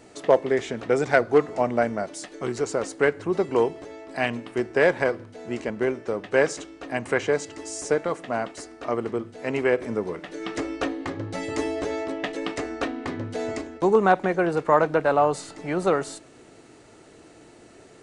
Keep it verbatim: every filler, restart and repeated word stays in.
This population doesn't have good online maps. Our users are spread through the globe, and with their help, we can build the best and freshest set of maps available anywhere in the world. Google Map Maker is a product that allows users